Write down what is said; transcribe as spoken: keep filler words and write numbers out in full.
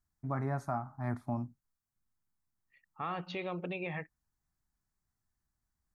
बढ़िया सा हेडफोन। हाँ, अच्छी कंपनी के हेड